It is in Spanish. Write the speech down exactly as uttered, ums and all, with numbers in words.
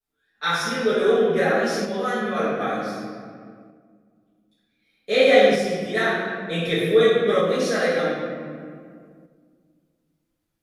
haciéndole un gravísimo daño al país. Ella insistirá en que fue promesa de campaña.